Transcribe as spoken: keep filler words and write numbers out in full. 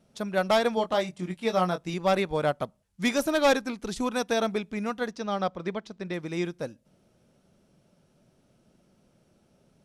രണ്ടായിരം വോട്ടായി ചുരുക്കിയതാണ് തീവാറിയ പോരാട്ടം. വികസന കാര്യത്തിൽ തൃശൂരിനെ തേറമ്പിൽ പിന്നോട്ടടിച്ചെന്നാണ് പ്രതിപക്ഷത്തിന്റെ വിലയിരുത്തൽ.